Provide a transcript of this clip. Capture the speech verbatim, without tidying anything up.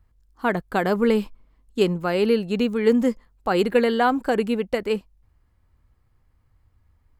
அட கடவுளே, என் வயலில் இடி விழுந்து பயிர்களெல்லாம் கருகிவிட்டதே